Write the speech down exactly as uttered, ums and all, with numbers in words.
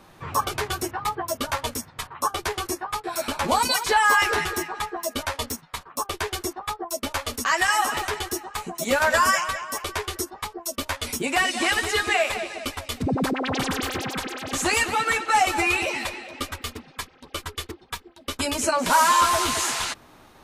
One more time. I know you're right. You gotta give it to me. Sing it for me, baby. Give me some house.